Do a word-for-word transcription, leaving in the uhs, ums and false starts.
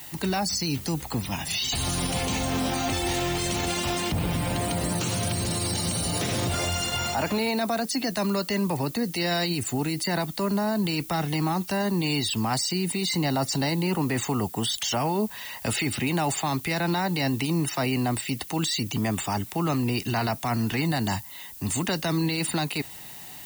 Klasy tompoko vavy. Araka ny namparatsika tamin'ny lohatenim-baovao teo dia ivory tsy ara-potoana ny parlemanta ny zoma sivy sy ny alatsinainy roa ambin'ny folo aogositra zao fivoriana ho fampiarana ny andiny ny fahenina amin'ny fitopolo sy dimy amby valopolo amin'ny lalam-panorenana nivoatra tamin'ny flanke